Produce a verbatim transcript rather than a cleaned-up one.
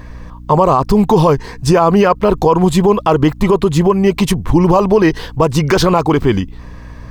আমার আতঙ্ক হয় যে আমি আপনার কর্মজীবন আর ব্যক্তিগত জীবন নিয়ে কিছু ভুলভাল বলে বা জিজ্ঞাসা না করে ফেলি।